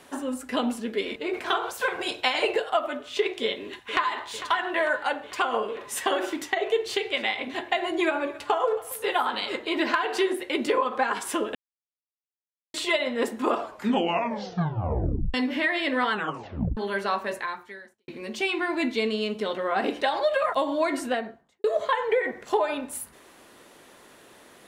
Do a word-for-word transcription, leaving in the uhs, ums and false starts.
this comes to be. It comes from the egg of a chicken hatched under a toad. So if you take a chicken egg and then you have a toad sit on it, it hatches into a basilisk. Shit in this book. And Harry and Ron are in Dumbledore's office after escaping the chamber with Ginny and Gilderoy. Dumbledore awards them two hundred points